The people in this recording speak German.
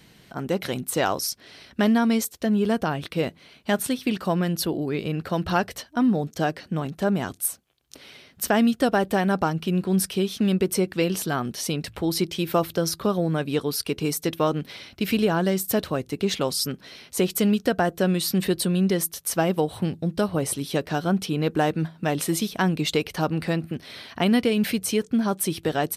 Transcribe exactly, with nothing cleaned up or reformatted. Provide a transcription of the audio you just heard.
an der Grenze aus. Mein Name ist Daniela Dahlke. Herzlich willkommen zu O E N Kompakt am Montag, neunten März. Zwei Mitarbeiter einer Bank in Gunskirchen im Bezirk Welsland sind positiv auf das Coronavirus getestet worden. Die Filiale ist seit heute geschlossen. sechzehn Mitarbeiter müssen für zumindest zwei Wochen unter häuslicher Quarantäne bleiben, weil sie sich angesteckt haben könnten. Einer der Infizierten hat sich bereits